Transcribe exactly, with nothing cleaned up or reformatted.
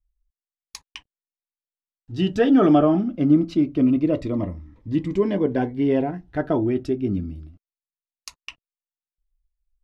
Ji te inyuolo marom e nyim chik kendo nigi ratiro marom. Ji duto onego odag gi hera kaka owete gi nyimine.